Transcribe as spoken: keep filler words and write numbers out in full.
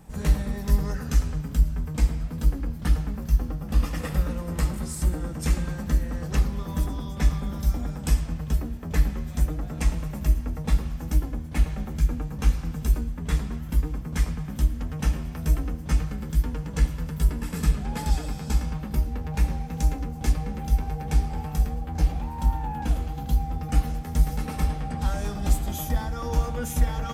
Shadow